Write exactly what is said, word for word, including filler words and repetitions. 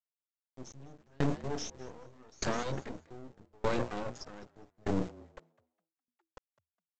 Sometimes push the other side and pull the boy outside with him.